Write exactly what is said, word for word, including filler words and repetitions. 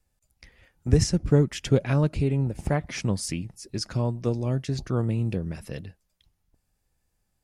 This approach to allocating the fractional seats is called the largest remainder method.